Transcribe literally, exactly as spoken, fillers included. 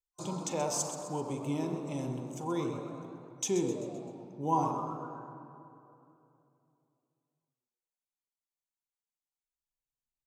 System test will begin in three, two, one.